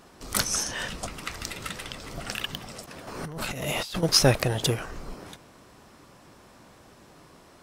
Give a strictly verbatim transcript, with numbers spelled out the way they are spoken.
Okay, so what's that gonna do?